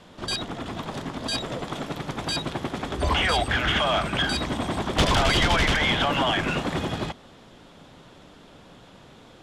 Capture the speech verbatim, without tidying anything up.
Kill confirmed. Our U A V is online.